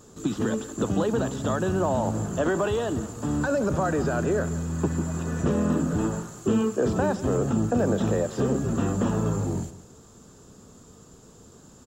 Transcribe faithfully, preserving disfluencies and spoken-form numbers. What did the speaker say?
Script, the flavor that started it all. Everybody in. I think the party's out here. There's fast food, and then there's K F C.